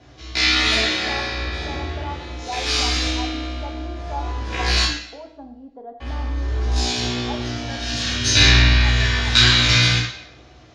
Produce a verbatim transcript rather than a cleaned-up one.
संगीत रचना